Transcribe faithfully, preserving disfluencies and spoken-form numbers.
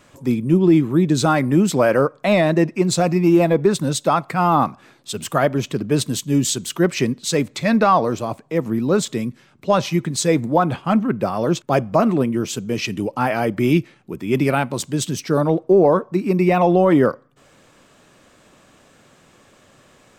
the newly redesigned newsletter, and at inside indiana business dot com. Subscribers to the Business News subscription save ten dollars off every listing. Plus, you can save one hundred dollars by bundling your submission to I I B with the Indianapolis Business Journal or the Indiana Lawyer.